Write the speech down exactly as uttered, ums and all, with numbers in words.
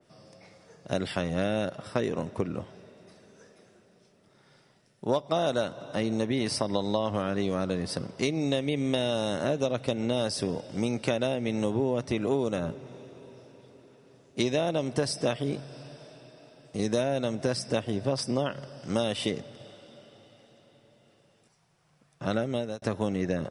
الحياء خير كله. وقال أي النبي صلى الله عليه وعلى وسلم: إن مما أدرك الناس من كلام النبوة الأولى إذا لم تستحي إذا لم تستحي فاصنع ما شئت. على ماذا تكون إذا